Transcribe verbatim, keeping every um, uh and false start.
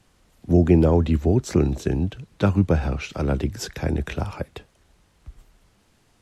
Wo genau die Wurzeln sind, darüber herrscht allerdings keine Klarheit.